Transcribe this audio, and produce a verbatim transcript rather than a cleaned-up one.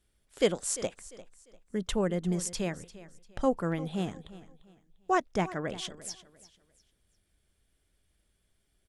"Fiddlestick," retorted Miss Terry, poker in hand. "What decorations?"